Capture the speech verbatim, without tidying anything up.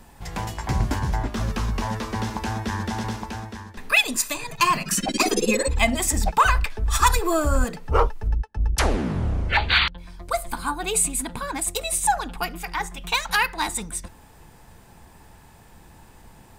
Greetings, fan addicts. Evan here, and this is Bark Hollywood. With the holiday season upon us, it is so important for us to count our blessings.